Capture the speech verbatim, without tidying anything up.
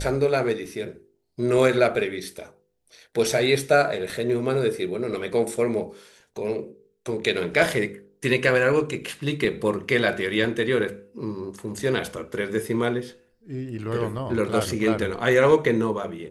pasando la medición, no es la prevista. Pues ahí está el genio humano de decir, bueno, no me conformo con, con que no encaje. Tiene que haber algo que explique por qué la teoría anterior mm, funciona hasta tres decimales, Y, y luego pero no, los dos claro, siguientes claro. no. Hay algo que no va bien.